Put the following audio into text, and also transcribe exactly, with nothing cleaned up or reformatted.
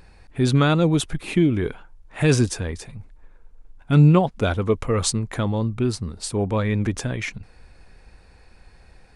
His manner was peculiar, hesitating, and not that of a person come on business or by invitation.